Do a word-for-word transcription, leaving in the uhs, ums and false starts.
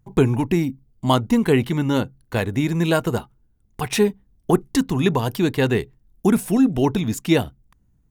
പെൺകുട്ടി മദ്യം കഴിക്കുമെന്ന് കരുതിയിരുന്നില്ലാത്തതാ, പക്ഷേ ഒറ്റ തുള്ളി ബാക്കിവെക്കാതെ ഒരു ഫുൾ ബോട്ടിൽ വിസ്കിയാ.